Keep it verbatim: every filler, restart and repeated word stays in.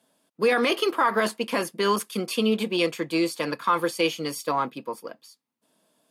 We are making progress because bills continue to be introduced and the conversation is still on people's lips.